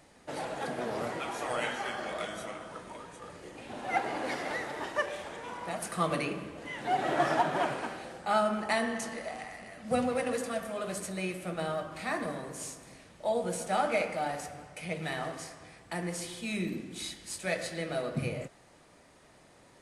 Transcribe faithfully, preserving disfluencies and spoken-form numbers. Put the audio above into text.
I'm sorry, I just, I just wanted to report, sorry. That's comedy. um, and when, we, when it was time for all of us to leave from our panels, all the Stargate guys came out, and this huge stretch limo appeared.